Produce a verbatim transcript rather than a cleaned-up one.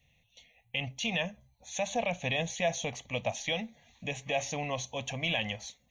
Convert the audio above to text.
En China se hace referencia a su explotación desde hace unos ocho mil años.